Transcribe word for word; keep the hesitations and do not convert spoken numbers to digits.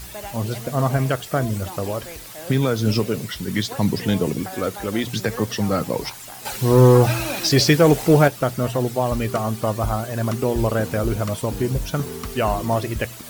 On se sitten Anaheim Ducks tai Minnesota. Millaisen sopimuksen tekisit Hampus Lindholmille tällä hetkellä? viisi pilkku kaksi on tää kausi. Uh, siis siitä on ollut puhetta, että ne olisi ollut valmiita antaa vähän enemmän dollareita ja lyhyemmän sopimuksen. Ja mä olisin itse